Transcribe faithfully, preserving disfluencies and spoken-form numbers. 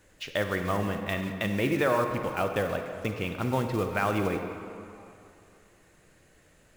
every moment. And, and maybe there are people out there like thinking, I'm going to evaluate